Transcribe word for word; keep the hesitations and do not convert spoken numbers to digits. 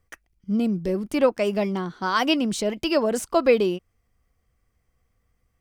ನಿಮ್ ಬೆವ್ತಿರೋ ಕೈಗಳ್ನ ಹಾಗೆ ನಿಮ್ ಷರ್ಟಿಗೆ ಒರೆಸ್ಕೋಬೇಡಿ.